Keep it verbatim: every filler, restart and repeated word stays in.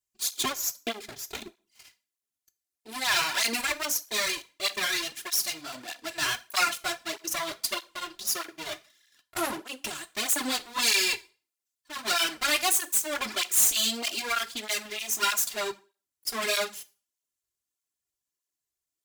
It's just interesting. Yeah, I mean, that was very a very interesting moment when that flashback like was all it took for them to sort of be like, oh, we got this. I'm like, wait, hold on. But I guess it's sort of like seeing that you are humanity's last hope, sort of.